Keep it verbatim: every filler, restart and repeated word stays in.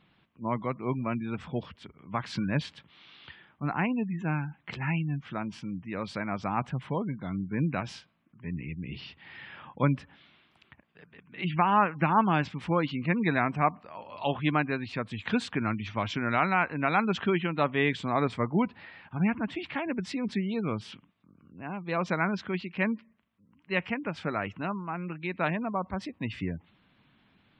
Gott irgendwann diese Frucht wachsen lässt. Und eine dieser kleinen Pflanzen, die aus seiner Saat hervorgegangen bin, das bin eben ich. Und ich war damals, bevor ich ihn kennengelernt habe, auch jemand, der sich, hat sich Christ genannt. Ich war schon in der Landeskirche unterwegs und alles war gut. Aber er hat natürlich keine Beziehung zu Jesus. Ja, wer aus der Landeskirche kennt, der kennt das vielleicht. Ne? Man geht dahin, aber passiert nicht viel.